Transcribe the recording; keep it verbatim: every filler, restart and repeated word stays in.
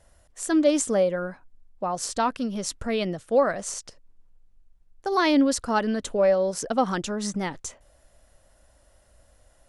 Some days later, while stalking his prey in the forest, the lion was caught in the toils of a hunter's net.